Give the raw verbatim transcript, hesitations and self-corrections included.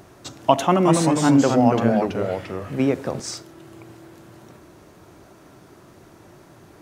Autonomous, Autonomous underwater, underwater vehicles.